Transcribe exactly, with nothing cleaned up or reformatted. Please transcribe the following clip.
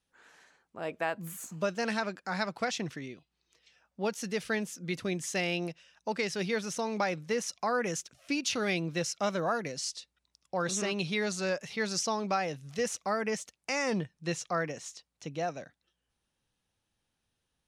Like that's. But then I have a I have a question for you. What's the difference between saying, okay, so here's a song by this artist featuring this other artist, or mm-hmm. saying here's a here's a song by this artist and this artist together?